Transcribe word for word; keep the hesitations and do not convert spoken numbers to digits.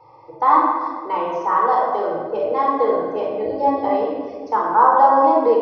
Tát, này xá lợi tử, thiện nam tử, thiện nữ nhân ấy, chẳng bao lâu nhất định